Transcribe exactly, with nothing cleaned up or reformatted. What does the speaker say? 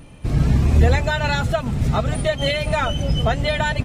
తెలంగాణ రాష్ట్రం అభివృద్ధి ధ్యేయంగా పనిచేయడానికి